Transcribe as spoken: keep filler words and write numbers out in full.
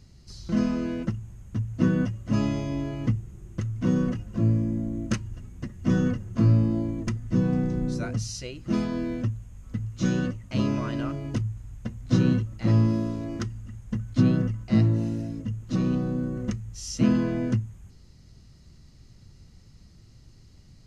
So that's C, G, A minor, G, F, G, F, G, C.